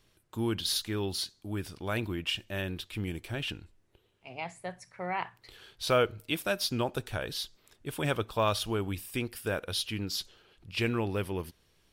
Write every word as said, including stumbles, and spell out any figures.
good skills with language and communication. Yes, that's correct. So if that's not the case, if we have a class where we think that a student's general level of